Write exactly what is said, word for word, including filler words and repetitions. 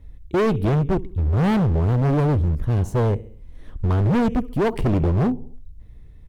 এই গেমটোত ইমান মৰামৰি আৰু হিংসা আছে, মানুহে এইটো কিয় খেলিবনো?